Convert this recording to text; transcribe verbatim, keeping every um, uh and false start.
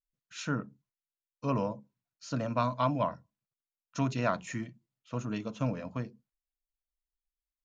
是俄罗斯联邦阿穆尔州杰雅区所属的一个村委员会。